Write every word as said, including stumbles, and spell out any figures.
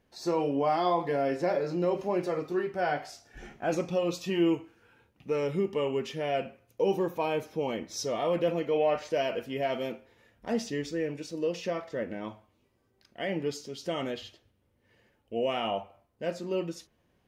So, wow, guys, that is no points out of three packs, as opposed to the Hoopa, which had over five points. So I would definitely go watch that if you haven't. I seriously am just a little shocked right now. I am just astonished. Wow. That's a little dis